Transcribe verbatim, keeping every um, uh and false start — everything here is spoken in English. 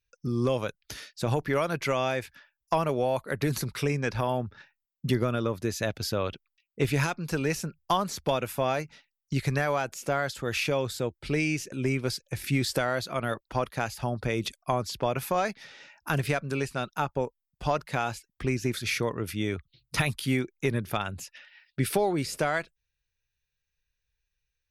love it. So I hope you're on a drive, on a walk, or doing some cleaning at home. You're going to love this episode. If you happen to listen on Spotify, you can now add stars to our show. So please leave us a few stars on our podcast homepage on Spotify. And if you happen to listen on Apple Podcast, please leave us a short review. Thank you in advance. Before we start,